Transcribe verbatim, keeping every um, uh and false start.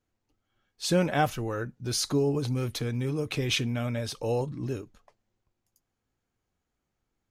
Soon afterward, the school was moved to a new location known as Old Loop.